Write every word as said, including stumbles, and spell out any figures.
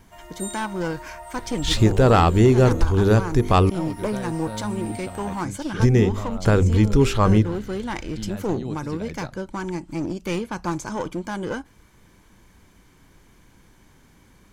সে তার আবেগ আর ধরে রাখতে পারল দিনে তার মৃত স্বামীর